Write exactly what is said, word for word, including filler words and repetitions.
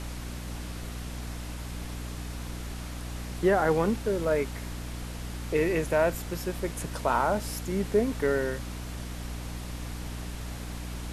Yeah, I wonder, like, i- is that specific to class, do you think? Or